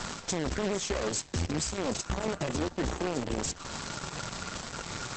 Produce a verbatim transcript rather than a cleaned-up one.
During the previous shows, you've seen a ton of liquid cooling being